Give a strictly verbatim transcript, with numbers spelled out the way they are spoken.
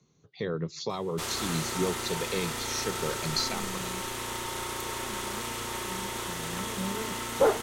prepared of flour, cheese, yolks of eggs, sugar, and saffron.